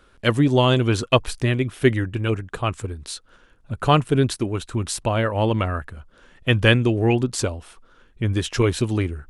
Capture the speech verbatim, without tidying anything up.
Every line of his upstanding figure denoted confidence, a confidence that was to inspire all America, and then the world itself, in this choice of leader.